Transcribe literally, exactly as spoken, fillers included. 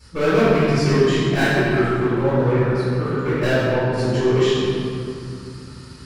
But I don't mean to say that she acted perfectly normally in this perfectly abnormal situation.